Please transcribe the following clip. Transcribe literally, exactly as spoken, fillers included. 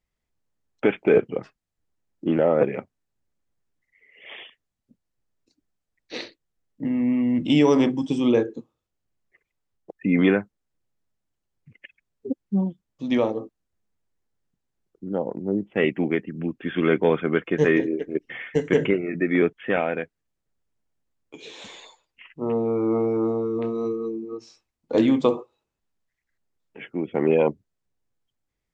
Per terra, in aria. Mm, io mi butto sul letto, Simile? Mm. sul divano. No, non sei tu che ti butti sulle cose perché sei, perché devi oziare. Eh, aiuto. Scusami, eh.